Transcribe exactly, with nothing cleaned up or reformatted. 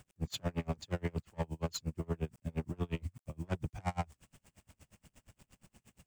concerning Ontario. Twelve of us endured it, and it really uh, led the path